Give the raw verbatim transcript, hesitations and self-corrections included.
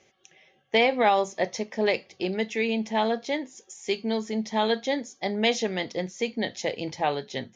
Their roles are to collect imagery intelligence, signals intelligence, and measurement and signature intelligence.